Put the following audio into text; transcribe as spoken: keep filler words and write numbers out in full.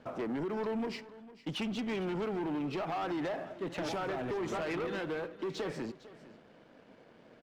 diye mühür vurulmuş. İkinci bir mühür vurulunca haliyle işaretli oy sayılır, geçersiz.